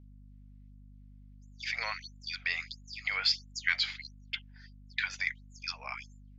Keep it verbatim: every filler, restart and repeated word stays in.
Living on is being continuously transformed because the earth is alive.